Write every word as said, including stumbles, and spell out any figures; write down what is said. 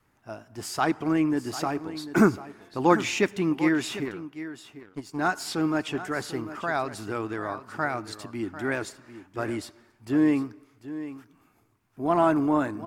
uh, discipling the disciples. The Lord is shifting gears here. He's not so much addressing crowds, though there are crowds to be addressed, but he's doing one-on-one